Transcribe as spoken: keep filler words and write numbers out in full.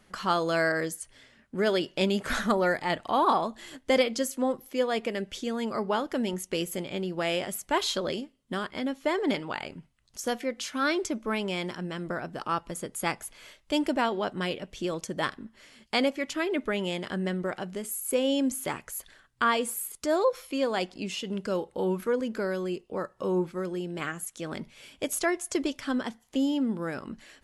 colors, really any color at all, that it just won't feel like an appealing or welcoming space in any way, especially not in a feminine way. So if you're trying to bring in a member of the opposite sex, think about what might appeal to them. And if you're trying to bring in a member of the same sex, I still feel like you shouldn't go overly girly or overly masculine. It starts to become a theme room